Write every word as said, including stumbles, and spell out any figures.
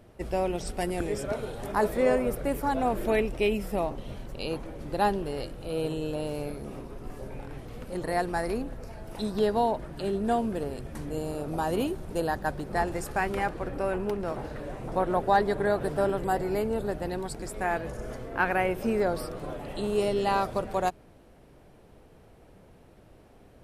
De todos los españoles. Alfredo Di Stéfano fue el que hizo eh, grande el, eh, el Real Madrid y llevó el nombre de Madrid, de la capital de España, por todo el mundo, por lo cual yo creo que todos los madrileños le tenemos que estar agradecidos. Y en la corporación